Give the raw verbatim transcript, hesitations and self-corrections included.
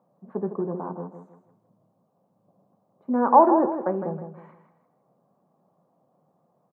and for the good of others. To know ultimate freedom